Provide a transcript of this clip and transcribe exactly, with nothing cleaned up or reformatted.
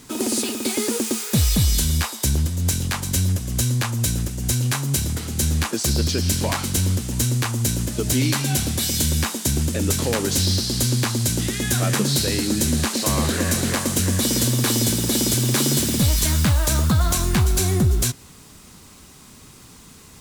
This is the tricky part. The beat and the chorus are the same time.